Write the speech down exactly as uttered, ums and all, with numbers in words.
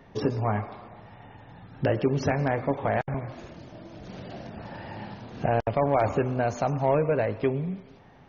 sinh hoạt. Đại chúng sáng nay có khỏe không? À, Pháp Hòa xin sám hối với đại chúng